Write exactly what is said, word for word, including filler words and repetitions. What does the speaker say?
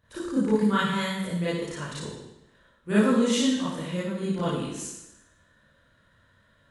took the book in my hands and read the title, Revolution of the Heavenly Bodies.